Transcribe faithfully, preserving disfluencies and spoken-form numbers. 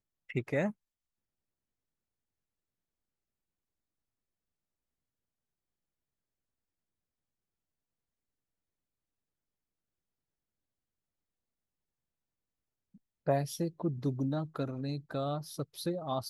ठीक है। पैसे को दुगना करने का सबसे